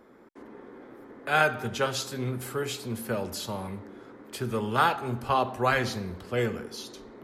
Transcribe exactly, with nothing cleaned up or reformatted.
Add the Justin Furstenfeld song to the Latin Pop Rising playlist.